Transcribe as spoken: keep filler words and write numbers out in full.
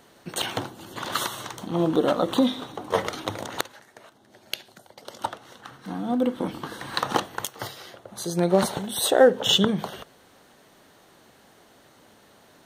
Vamos abrir ela aqui. Abre, pô. Esses negócios tudo certinho.